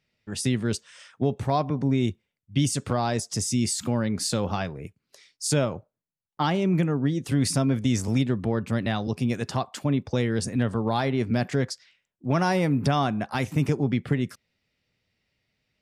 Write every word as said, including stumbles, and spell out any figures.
receivers will probably be surprised to see scoring so highly. So I am going to read through some of these leaderboards right now, looking at the top twenty players in a variety of metrics. When I am done, I think it will be pretty clear